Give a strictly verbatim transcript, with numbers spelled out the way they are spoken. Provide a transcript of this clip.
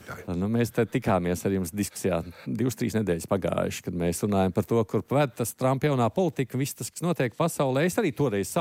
Nu, mēs te tikāmies ar jums diskusijā divas, trīs nedēļas pagājuši, kad mēs runājam par to, kur pvērt tas Trumpa jaunā politika, viss tas, kas notiek pasaulē. Es arī toreiz